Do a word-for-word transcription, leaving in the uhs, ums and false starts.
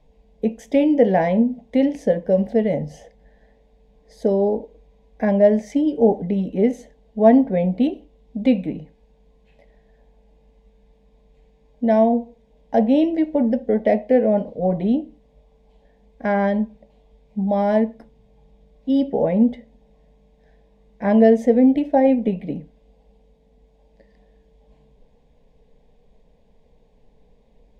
extend the line till circumference. So angle C O D is one hundred twenty degree. Now again we put the protractor on O D and mark E point, angle seventy-five degree.